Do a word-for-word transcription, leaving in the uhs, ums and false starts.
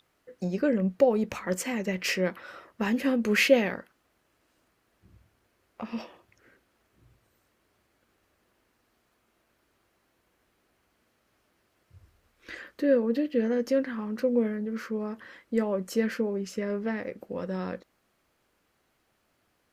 一个人抱一盘菜在吃，完全不 share。哦，对，我就觉得经常中国人就说要接受一些外国的